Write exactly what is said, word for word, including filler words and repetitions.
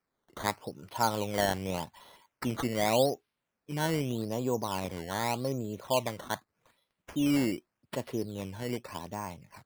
ครับผมทางโรงแรมเนี่ยจริงๆแล้วไม่มีนโยบายหรือว่าไม่มีข้อบังคับที่จะคืนเงินให้ลูกค้าได้นะครับ